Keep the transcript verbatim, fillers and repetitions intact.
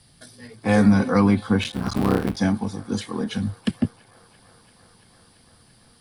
and the early Christians were examples of this religion.